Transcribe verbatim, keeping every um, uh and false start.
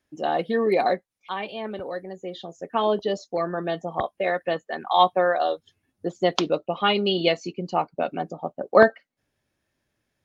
Uh, here we are. I am an organizational psychologist, former mental health therapist, and author of the snifty book behind me, Yes, You Can Talk About Mental Health at Work.